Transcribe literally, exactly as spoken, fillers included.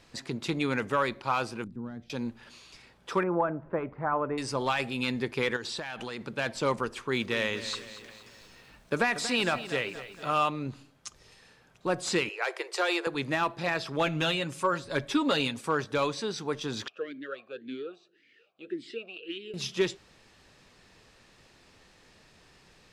continue in a very positive direction. twenty-one fatalities, a lagging indicator, sadly, but that's over three days. The vaccine update. Um, let's see. I can tell you that we've now passed one million first, uh, two million first doses, which is extraordinary good news. You can see the age just